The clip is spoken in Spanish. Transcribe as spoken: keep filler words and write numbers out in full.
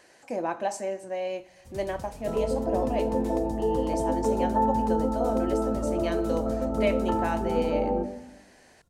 que va a clases de, de natación y eso, pero hombre, le están enseñando un poquito de todo, no le están enseñando técnica de...